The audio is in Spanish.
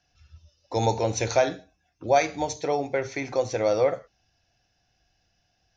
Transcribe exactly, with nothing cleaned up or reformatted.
Como concejal, White mostró un perfil conservador.